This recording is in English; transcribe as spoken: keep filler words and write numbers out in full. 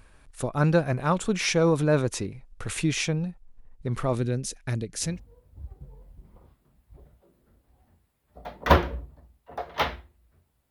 For under an outward show of levity, profusion, improvidence, and eccentricity,